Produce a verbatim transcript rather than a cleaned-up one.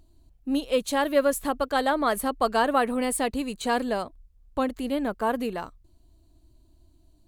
मी HR. व्यवस्थापकाला माझा पगार वाढवण्यासाठी विचारलं पण तिने नकार दिला.